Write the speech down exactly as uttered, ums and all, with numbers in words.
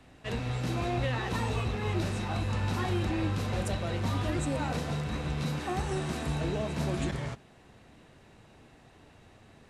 What's up, buddy? I love coaching.